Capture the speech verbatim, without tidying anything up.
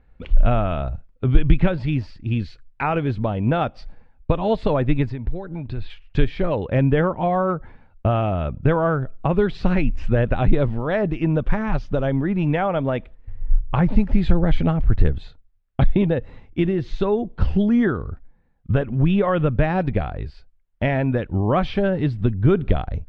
uh, because he's he's out of his mind nuts. But also, I think it's important to to show, and there are uh, there are other sites that I have read in the past that I'm reading now, and I'm like, I think these are Russian operatives. I mean, it is so clear that we are the bad guys and that Russia is the good guy.